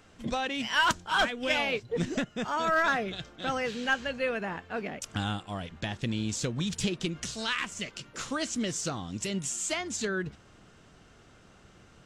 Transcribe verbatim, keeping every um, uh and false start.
buddy. Okay. I will. All right. Probably has nothing to do with that. Okay. Uh, all right, Bethany. So we've taken classic Christmas songs and censored